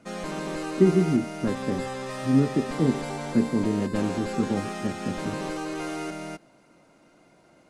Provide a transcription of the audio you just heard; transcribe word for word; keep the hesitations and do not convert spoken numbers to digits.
Taisez-vous, ma chère, vous me faites honte, répondait madame Josserand, la station.